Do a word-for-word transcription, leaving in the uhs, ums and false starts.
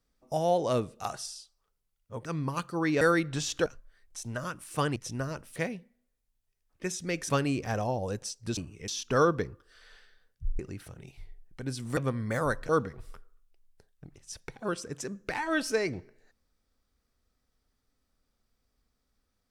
all of us. Okay? The mockery, very disturbing. It's not funny. It's not okay. This makes funny at all. It's disturbing. Really funny, but it's of America. Disturbing. I mean, it's embarrassing. It's embarrassing.